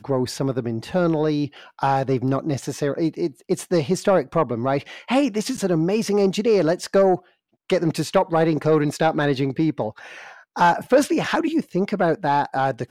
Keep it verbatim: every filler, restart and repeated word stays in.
grow some of them internally. Uh, they've not necessarily, it, it, it's the historic problem, right? Hey, this is an amazing engineer. Let's go get them to stop writing code and start managing people. Uh, firstly, how do you think about that, uh, the